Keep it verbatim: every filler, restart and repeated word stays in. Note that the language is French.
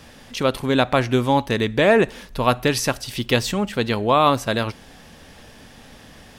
Tu vas trouver la page de vente, elle est belle, tu auras telle certification, tu vas dire waouh, ça a l'air